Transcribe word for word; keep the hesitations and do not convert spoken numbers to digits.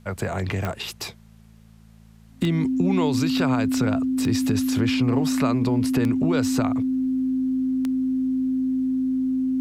R T eingereicht. Im UNO-Sicherheitsrat ist es zwischen Russland und den U S A